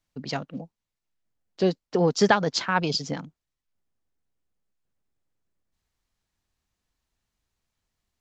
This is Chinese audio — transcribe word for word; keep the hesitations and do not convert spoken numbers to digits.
会比较多。就我知道的差别是这样。